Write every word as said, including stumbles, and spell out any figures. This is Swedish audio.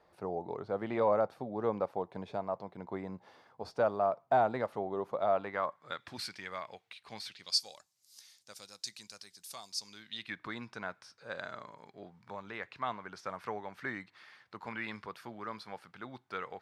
frågor. Så jag ville göra ett forum där folk kunde känna att de kunde gå in och ställa ärliga frågor och få ärliga, eh, positiva och konstruktiva svar. Därför att jag tycker inte att det riktigt fanns. Om du gick ut på internet eh, och var en lekman och ville ställa en fråga om flyg, då kom du in på ett forum som var för piloter och